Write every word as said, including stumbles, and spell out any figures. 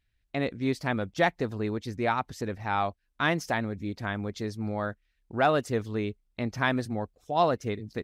and it views time objectively, which is the opposite of how Einstein would view time, which is more relatively, and time is more qualitative.